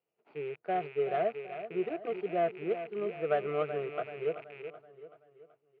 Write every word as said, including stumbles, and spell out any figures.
И каждый раз придется себя ответственность за возможные последствия.